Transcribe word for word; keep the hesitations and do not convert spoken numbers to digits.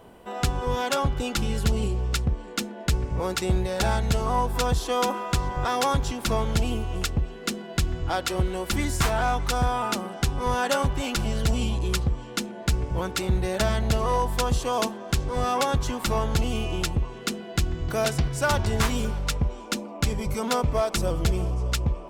Oh, I don't think he's weak. One thing that I know for sure, I want you for me. I don't know if it's alcohol. Oh, I don't think he's weak. One thing that I know for sure, oh, I want you for me. Cause suddenly you become a part of me.